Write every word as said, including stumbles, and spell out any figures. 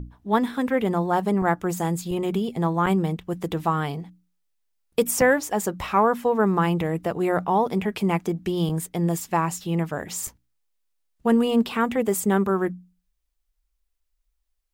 one hundred eleven represents unity and alignment with the divine. It serves as a powerful reminder that we are all interconnected beings in this vast universe. When we encounter this number,